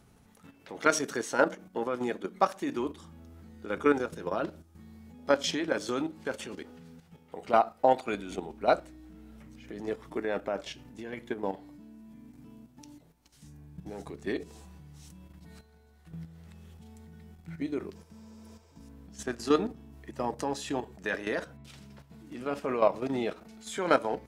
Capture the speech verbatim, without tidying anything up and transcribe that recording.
Donc là, c'est très simple. On va venir de part et d'autre de la colonne vertébrale patcher la zone perturbée. Donc là, entre les deux omoplates, je vais venir coller un patch directement d'un côté, puis de l'autre. Cette zone est en tension derrière. Il va falloir venir sur l'avant